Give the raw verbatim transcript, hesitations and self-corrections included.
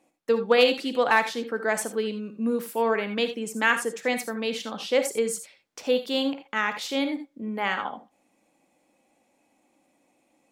the way people actually progressively move forward and make these massive transformational shifts is taking action now.